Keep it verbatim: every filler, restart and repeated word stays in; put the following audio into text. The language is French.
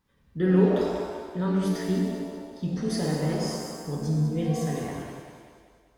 De l'autre, l'industrie qui pousse à la baisse pour diminuer les salaires.